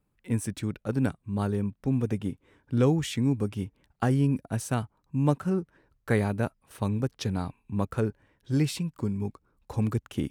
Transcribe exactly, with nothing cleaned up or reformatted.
Institute ꯑꯗꯨꯅ ꯃꯥꯂꯦꯝ ꯄꯨꯝꯕꯗꯒꯤ ꯂꯧꯎ ꯁꯤꯡꯎꯕꯒꯤ ꯑꯏꯪ ꯑꯁꯥ ꯃꯈꯜ ꯀꯌꯥꯗ ꯐꯪꯕ ꯆꯅꯥ ꯃꯈꯜ ꯂꯤꯁꯤꯡ ꯀꯨꯟꯃꯨꯛ ꯈꯣꯝꯒꯠꯈꯤ꯫